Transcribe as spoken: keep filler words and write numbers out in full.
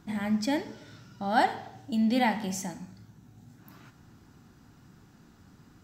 ध्यानचंद और इंदिरा के संग।